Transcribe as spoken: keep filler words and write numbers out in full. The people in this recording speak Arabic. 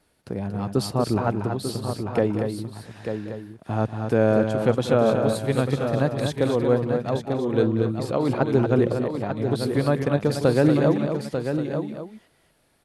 يعني هتسهر لحد بص الجاي. هتشوف يا باشا، بص في نايت هناك اشكال والوان من اول الرخيص قوي لحد الغالي قوي. يعني بص في نايت هناك يا اسطى غالي قوي قوي.